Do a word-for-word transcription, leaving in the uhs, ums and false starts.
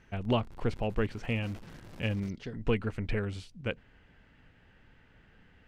Bad luck. Chris Paul breaks his hand, and sure. Blake Griffin tears that